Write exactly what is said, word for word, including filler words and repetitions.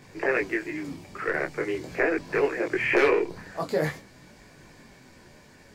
kind of gives you crap. I mean, you kind of don't have a show. Okay.